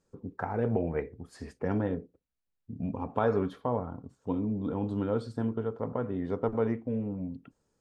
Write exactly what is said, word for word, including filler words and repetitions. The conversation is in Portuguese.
O cara é bom, velho. O sistema é. Rapaz, eu vou te falar. Foi um, é um dos melhores sistemas que eu já trabalhei. Eu já trabalhei com